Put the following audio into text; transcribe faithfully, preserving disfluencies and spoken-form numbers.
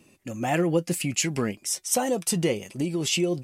no matter what the future brings. Sign up today at LegalShield.